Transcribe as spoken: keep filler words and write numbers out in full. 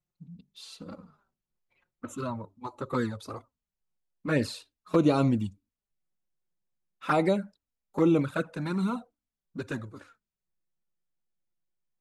مش بس لا، منطقية بصراحة. ماشي، خد يا عم دي. حاجة كل ما خدت منها بتكبر.